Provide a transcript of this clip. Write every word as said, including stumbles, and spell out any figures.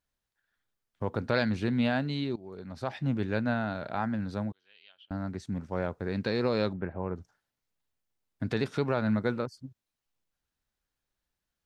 هو كان طالع من الجيم يعني ونصحني باللي انا اعمل نظام غذائي عشان انا جسمي رفيع وكده. انت ايه رأيك بالحوار ده؟ انت ليك خبرة عن المجال ده اصلا؟